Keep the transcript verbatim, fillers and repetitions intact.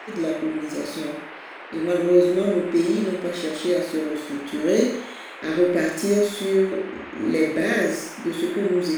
de la colonisation. Et malheureusement, nos pays n'ont pas cherché à se restructurer, à repartir sur les bases de ce que nous